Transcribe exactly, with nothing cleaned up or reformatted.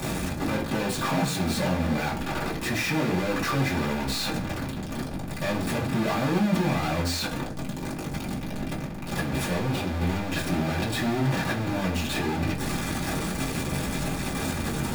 but there's crosses on the map to show where treasure is. And that the island lies. And then he moved the latitude and longitude.